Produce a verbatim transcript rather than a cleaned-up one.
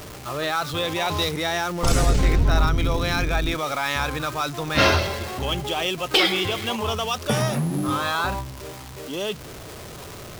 अबे यार सोएब यार देख रहा है यार मुरादाबाद के कितना हरामी लोग हैं यार, गाली बक रहा है यार बिना फालतू में यार। कौन जाहिल बदतमीज अपने मुरादाबाद का है? हाँ यार ये